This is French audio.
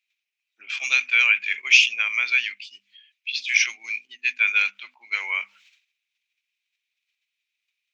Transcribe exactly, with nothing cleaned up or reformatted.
Le fondateur était Oshina Masayuki, fils du shogun Hidetada Tokugawa.